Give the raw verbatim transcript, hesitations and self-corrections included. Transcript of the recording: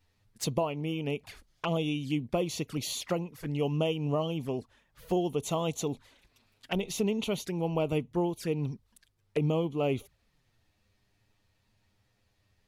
to Bayern Munich, that is you basically strengthen your main rival for the title. And it's an interesting one where they've brought in Immobile